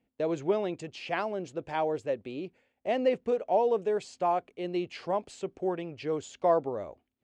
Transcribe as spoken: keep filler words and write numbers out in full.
that was willing to challenge the powers that be, and they've put all of their stock in the Trump-supporting Joe Scarborough.